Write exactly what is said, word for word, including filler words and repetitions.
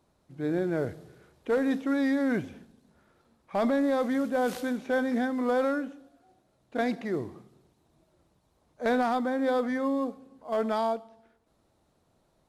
Been in there thirty-three years. How many of you that's been sending him letters? Thank you. And how many of you are not?